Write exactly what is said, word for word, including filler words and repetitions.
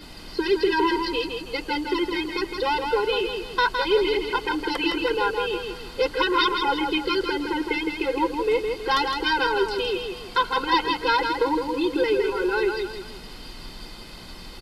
सोच रहल छी जे कंसल्टेंटक जॉब करी आ एहिमे अपन करियर बनाबी। एखन हम पॉलिटिकल कंसल्टेंट के रूप में काज कर रहल छी आ हमरा ई काज बहुत नीक लागि रहल अछि।